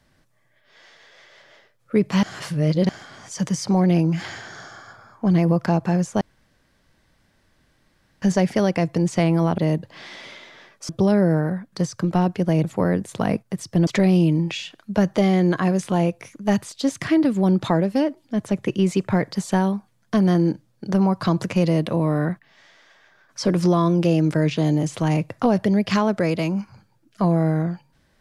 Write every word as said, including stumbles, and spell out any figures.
repent of it. So this morning, when I woke up, I was like, because I feel like I've been saying a lot of it, blur, discombobulated words, like it's been strange. But then I was like, that's just kind of one part of it. That's like the easy part to sell. And then the more complicated or sort of long game version is like, oh, I've been recalibrating, or